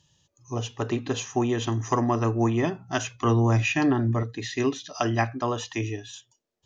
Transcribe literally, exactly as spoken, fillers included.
Les petites fulles en forma d'agulla es produeixen en verticils al llarg de les tiges.